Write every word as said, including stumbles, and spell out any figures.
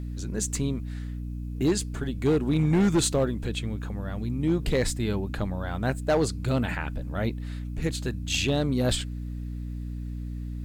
And this team is pretty good. We knew the starting pitching would come around. We knew Castillo would come around. That's, that was going to happen, right? Pitched a gem yesterday.